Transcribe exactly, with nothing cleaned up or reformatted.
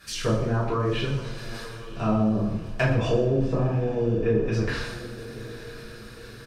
struck an aberration. Um, and the whole film is a